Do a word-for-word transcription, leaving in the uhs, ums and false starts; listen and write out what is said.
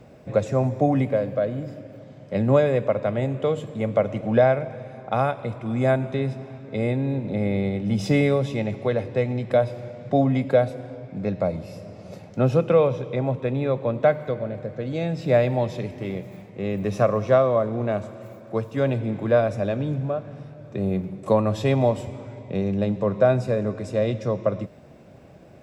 Educación pública del país, en nueve departamentos y en particular a estudiantes en eh, liceos y en escuelas técnicas públicas del país. Nosotros hemos tenido contacto con esta experiencia, hemos este, eh, desarrollado algunas cuestiones vinculadas a la misma, eh, conocemos eh, la importancia de lo que se ha hecho particularmente